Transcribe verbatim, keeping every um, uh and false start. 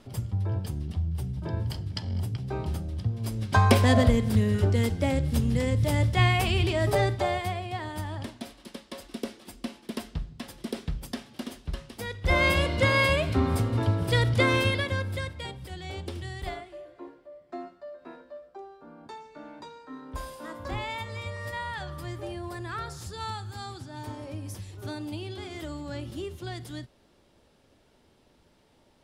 He flirts with